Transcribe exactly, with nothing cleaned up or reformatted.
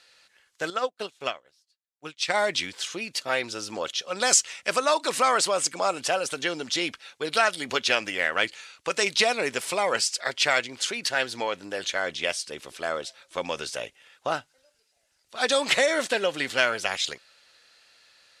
The local florist will charge you three times as much. Unless, if a local florist wants to come on and tell us they're doing them cheap, we'll gladly put you on the air, right? But they generally, the florists are charging three times more than they'll charge yesterday for flowers for Mother's Day. What? I don't care if they're lovely flowers, Aisling.